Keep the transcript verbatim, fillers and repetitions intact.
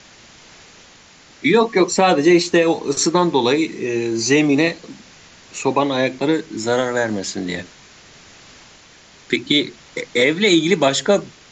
Yok yok, sadece işte o ısıdan dolayı e, zemine sobanın ayakları zarar vermesin diye. Peki e- evle ilgili başka